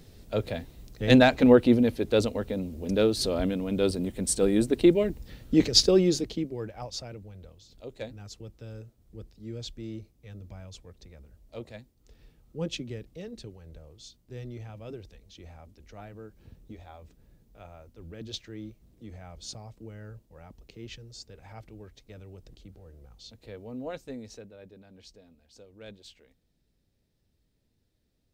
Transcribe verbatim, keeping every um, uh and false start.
Okay. Okay. And that can work even if it doesn't work in Windows, so I'm in Windows and you can still use the keyboard? You can still use the keyboard outside of Windows. Okay. And that's what the, what the U S B and the BIOS work together. Okay. Once you get into Windows, then you have other things. You have the driver, you have uh, the registry, you have software or applications that have to work together with the keyboard and mouse. Okay, one more thing you said that I didn't understand there, so registry.